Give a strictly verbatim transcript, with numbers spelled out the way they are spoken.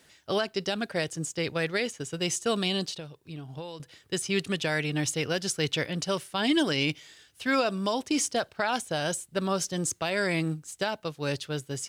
elected Democrats in statewide races. So they still managed to, you know, hold this huge majority in our state legislature until finally, through a multi-step process, the most inspiring step of which was this